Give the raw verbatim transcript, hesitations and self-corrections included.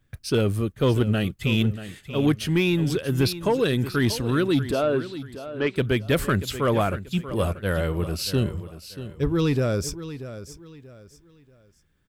of COVID nineteen, which means this COLA increase really does make a big difference for a lot of people out there, I would assume. It really does. It really does. It really does.